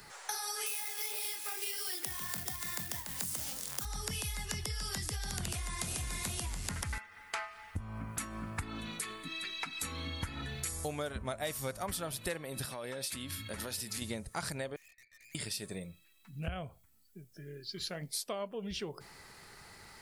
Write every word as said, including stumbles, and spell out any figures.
Om er maar even wat Amsterdamse termen in te gooien, Steve. Het was dit weekend Aggenebben. Vliegen zit erin. Nou, het, uh, ze zijn stapel met shock.